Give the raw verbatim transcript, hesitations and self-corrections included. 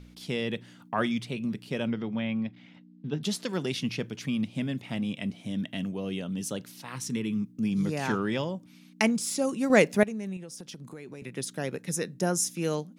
kid? Are you taking the kid under the wing? The, just the relationship between him and Penny and him and William is like fascinatingly mercurial. Yeah. And so you're right. Threading the needle is such a great way to describe it because it does feel